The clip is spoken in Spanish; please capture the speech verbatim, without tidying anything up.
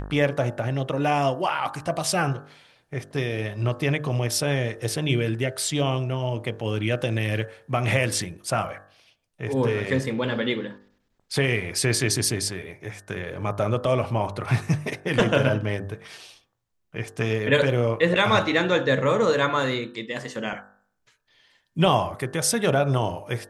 despiertas y estás en otro lado, wow, ¿qué está pasando? Este, no tiene como ese, ese nivel de acción, ¿no? que podría tener Van Helsing, ¿sabes? Uy, Van Este, Helsing, buena película. sí, sí, sí, sí, sí, sí, este, matando a todos los monstruos, literalmente. Este, Pero, ¿es pero, drama ajá. tirando al terror o drama de que te hace llorar? No, que te hace llorar, no.